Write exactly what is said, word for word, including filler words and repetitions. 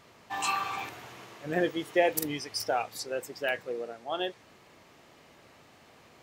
And then if he's dead, the music stops. So that's exactly what I wanted.